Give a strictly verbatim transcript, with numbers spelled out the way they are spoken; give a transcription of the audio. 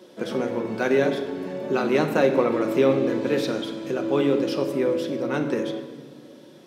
Personas voluntarias, la alianza y colaboración de empresas, el apoyo de socios y donantes,